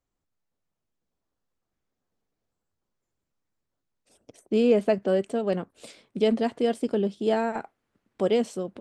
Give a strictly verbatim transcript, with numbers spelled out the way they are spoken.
Sí, exacto. De hecho, bueno, yo entré a estudiar psicología por eso,